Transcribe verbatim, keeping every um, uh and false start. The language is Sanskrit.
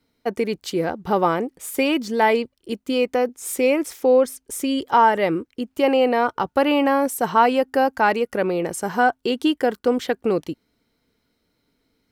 अतिरिच्य, भवान् सेज् लैव् इत्येतत् सेल्स् फ़ोर्स् सी.आर्.एम्. इत्यनेन अपरेण सहायककार्यक्रमेण सह एकीकर्तुं शक्नोति।